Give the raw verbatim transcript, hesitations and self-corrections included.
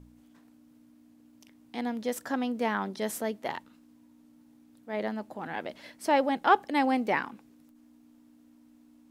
And I'm just coming down just like that, right on the corner of it. So I went up and I went down.